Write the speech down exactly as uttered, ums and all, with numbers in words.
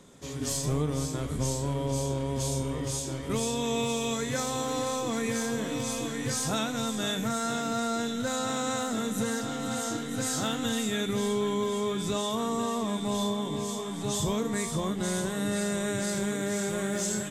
رویای حرم هر لحظه همه روزامو پر میکنه.